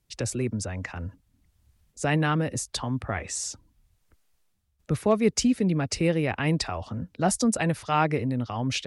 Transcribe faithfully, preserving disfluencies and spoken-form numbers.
das Leben sein kann. Sein Name ist Tom Price. Bevor wir tief in die Materie eintauchen, lasst uns eine Frage in den Raum stellen.